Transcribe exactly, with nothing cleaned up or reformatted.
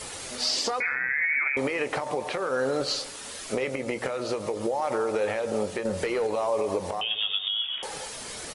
Suddenly, we made a couple turns, maybe because of the water that hadn't been bailed out of the bottom.